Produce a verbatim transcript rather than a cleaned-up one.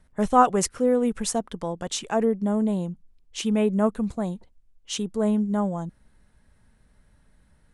Her thought was clearly perceptible, but she uttered no name. She made no complaint. She blamed no one.